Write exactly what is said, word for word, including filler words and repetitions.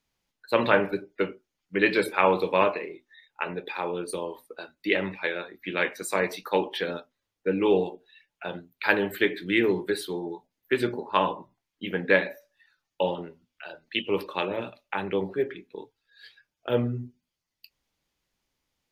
sometimes the, the religious powers of our day and the powers of uh, the empire, if you like, society, culture, the law, um, can inflict real, visceral, physical harm, even death, on uh, people of color and on queer people. Um,